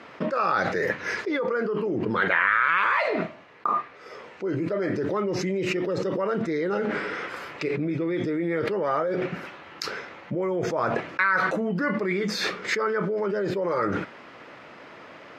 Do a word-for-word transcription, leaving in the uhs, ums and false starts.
Io prendo tutto, ma dai! Poi giustamente quando finisce questa quarantena, che mi dovete venire a trovare, volevo fare a coup de prix, ci andiamo a mangiare al ristorante.